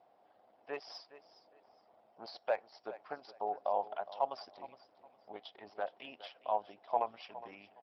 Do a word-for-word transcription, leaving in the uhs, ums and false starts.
This respects the principle of atomicity, which is that each of the columns should be